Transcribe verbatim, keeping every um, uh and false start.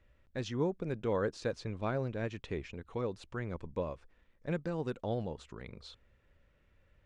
As you open the door, it sets in violent agitation a coiled spring up above, and a bell that almost rings.